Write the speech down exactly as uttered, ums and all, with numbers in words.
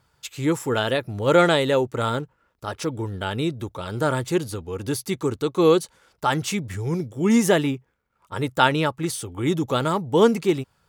राजकीय फुडाऱ्याक मरण आयल्या उपरांत ताच्या गुंडांनी दुकानदारांचेर जबरदस्ती करतकच तांची भिवन गुळी जाली आनी तांणी आपलीं सगळीं दुकानां बंद केलीं.